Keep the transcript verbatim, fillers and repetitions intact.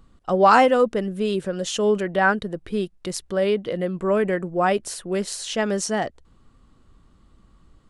A wide-open V from the shoulder down to the peak displayed an embroidered white Swiss chemisette.